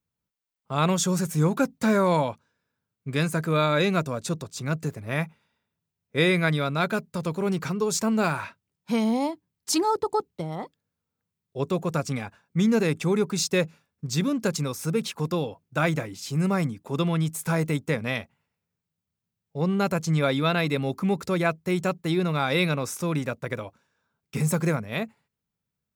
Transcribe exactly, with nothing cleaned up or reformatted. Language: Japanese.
あの小説よかったよ。原作は映画とはちょっと違っててね。映画にはなかったところに感動したんだ。へえ、違うとこって？男たちがみんなで協力して自分たちのすべきことを代々死ぬ前に子供に伝えていったよね。女たちには言わないで黙々とやっていたっていうのが映画のストーリーだったけど、原作ではね、